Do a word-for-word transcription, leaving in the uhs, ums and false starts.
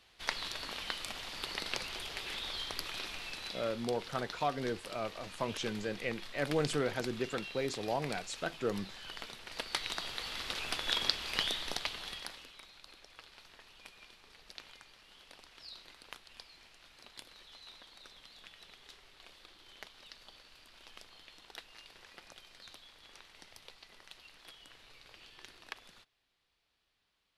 Uh, more kind of cognitive uh, functions, and, and everyone sort of has a different place along that spectrum.